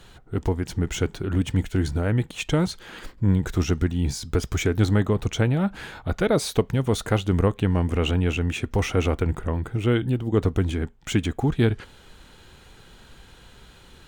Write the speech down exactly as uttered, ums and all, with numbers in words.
powiedzmy przed ludźmi, których znałem jakiś czas, którzy byli z, bezpośrednio z mojego otoczenia, a teraz stopniowo z każdym rokiem mam wrażenie, że mi się poszerza ten krąg, że niedługo to będzie, przyjdzie kurier